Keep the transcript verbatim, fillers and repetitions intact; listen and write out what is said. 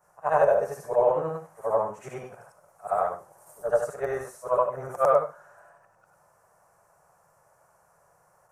Uh, this is Gordon from Jeep uh, recipes dot info.